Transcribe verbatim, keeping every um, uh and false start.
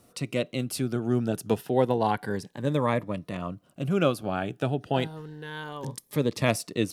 to get into the room that's before the lockers, and then the ride went down. And who knows why? The whole point oh, no. for the test is